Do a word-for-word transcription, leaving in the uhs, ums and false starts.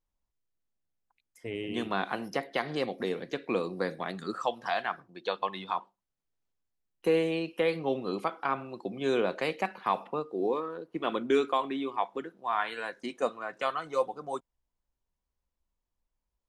Thì nhưng mà anh chắc chắn với một điều là chất lượng về ngoại ngữ không thể nào bị cho con đi du học. Cái cái ngôn ngữ phát âm cũng như là cái cách học của khi mà mình đưa con đi du học ở nước ngoài là chỉ cần là cho nó vô một cái môi